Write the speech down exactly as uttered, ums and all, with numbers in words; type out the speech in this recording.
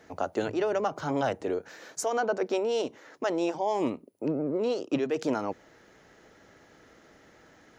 のかっていうのをいろいろまあ考えてる。そうなった時に、まあ、日本にいるべきなのか。